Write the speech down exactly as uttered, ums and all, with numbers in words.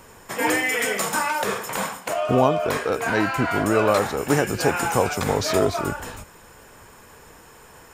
One thing that made people realize that we had to take the culture more seriously